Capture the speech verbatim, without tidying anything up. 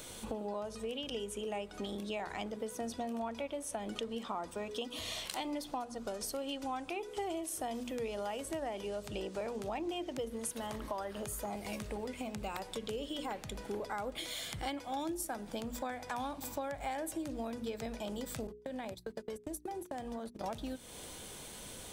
who was very lazy like me. Yeah, and the businessman wanted his son to be hardworking and responsible, so he wanted his son to realize the value of labor. One day the businessman called his son and told him that today he had to go out and own something for uh, for else he won't give him any food tonight. So the businessman's son was not used